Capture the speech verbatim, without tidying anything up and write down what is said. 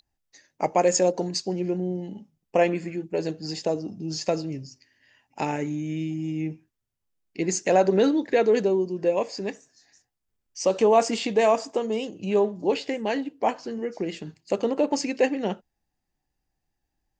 aparece ela como disponível no Prime Video, por exemplo, dos Estados, dos Estados Unidos. Aí... Eles, ela é do mesmo criador do, do The Office, né? Só que eu assisti The Office também e eu gostei mais de Parks and Recreation. Só que eu nunca consegui terminar.